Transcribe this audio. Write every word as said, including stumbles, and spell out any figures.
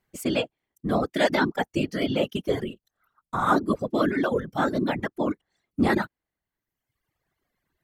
പാരീസിലെ നോത്രദാം കത്തീഡ്രലിലേക്ക് കയറി. ആ ഗുഹ പോലുള്ള ഉൾഭാഗം കണ്ടപ്പോൾ ഞാൻ